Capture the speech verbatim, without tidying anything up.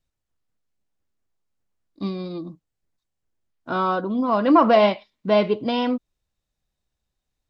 Ừ. Ờ, đúng rồi, nếu mà về về Việt Nam